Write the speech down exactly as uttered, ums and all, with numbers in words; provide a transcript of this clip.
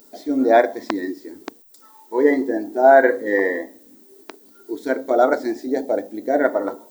de arte-ciencia. Voy a intentar eh, usar palabras sencillas para explicarla para las